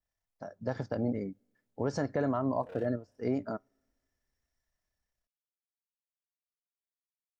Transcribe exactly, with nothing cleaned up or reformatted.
داخل في تامين ايه، ولسه هنتكلم عنه اكتر يعني، بس ايه آه.